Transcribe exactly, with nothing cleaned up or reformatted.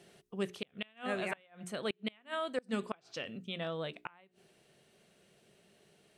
with Camp Nano oh, as yeah. I am to like Nano. There's no question, you know, like I